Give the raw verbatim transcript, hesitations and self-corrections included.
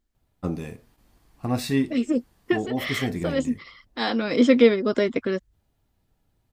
なんで、話を往復しないといけそうです。ないんで、あの、一生懸命答えてくれ